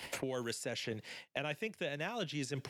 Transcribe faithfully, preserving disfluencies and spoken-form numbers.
for recession. And I think the analogy is important